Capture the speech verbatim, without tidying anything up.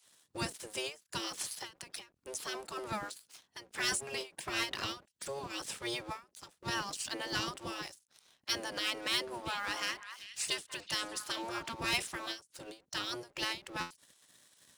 With these Goths said the captain some converse, and presently he cried out two or three words of Welsh in a loud voice, and the nine men who were ahead shifted them somewhat away from us to lead down the glade west.